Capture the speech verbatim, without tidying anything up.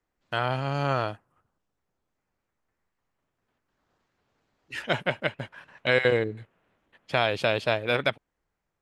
อ่าเออใช่ใช่ใช่แต่แต่